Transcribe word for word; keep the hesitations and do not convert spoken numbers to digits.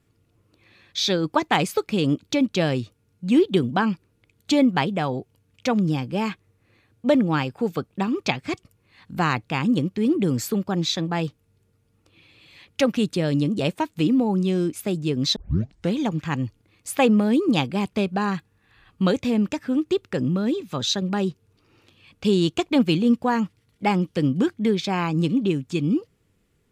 Sự quá tải xuất hiện trên trời, dưới đường băng, trên bãi đậu, trong nhà ga, bên ngoài khu vực đón trả khách và cả những tuyến đường xung quanh sân bay. Trong khi chờ những giải pháp vĩ mô như xây dựng sân Tuế Long Thành, xây mới nhà ga T ba, mở thêm các hướng tiếp cận mới vào sân bay, thì các đơn vị liên quan đang từng bước đưa ra những điều chỉnh